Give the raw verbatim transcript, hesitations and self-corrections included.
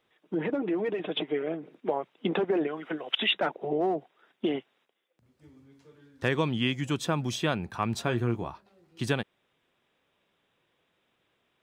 해당 내용에 대해서 지금 뭐 인터뷰할 내용이 별로 없으시다고. 예. 대검 예규조차 무시한 감찰 결과 기자는